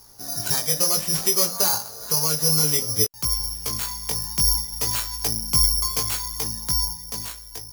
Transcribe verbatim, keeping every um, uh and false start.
যাকে তোমার সৃষ্টিকর্তা তোমার জন্য লিখবে।